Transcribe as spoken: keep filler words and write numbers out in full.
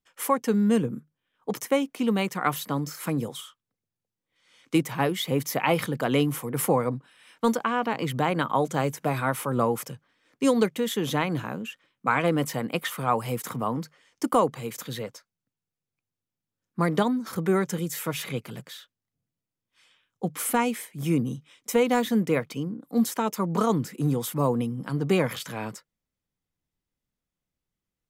Forte-Mullum, op twee kilometer afstand van Jos. Dit huis heeft ze eigenlijk alleen voor de vorm, want Ada is bijna altijd bij haar verloofde, die ondertussen zijn huis, waar hij met zijn ex-vrouw heeft gewoond, te koop heeft gezet. Maar dan gebeurt er iets verschrikkelijks. Op vijf juni tweeduizend dertien ontstaat er brand in Jos' woning aan de Bergstraat.